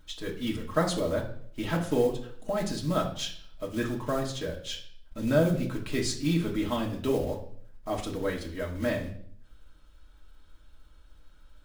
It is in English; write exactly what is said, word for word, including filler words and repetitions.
To Eva Crasweller, he had thought quite as much of Little Christchurch, and though he could kiss Eva behind the door, after the ways of young men,